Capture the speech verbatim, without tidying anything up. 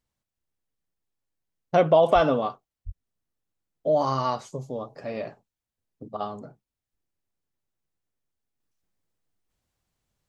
它是包饭的吗？哇，舒服，可以，很棒的。